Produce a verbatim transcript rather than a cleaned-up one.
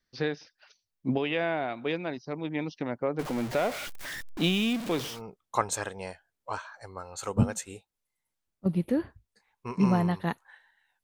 Entonces, voy a, voy a analizar muy bien los que me acabas de comentar. Y pues Hmm, konsernya. Wah, emang seru banget sih. Oh gitu? Gimana, Mm-mm. Kak?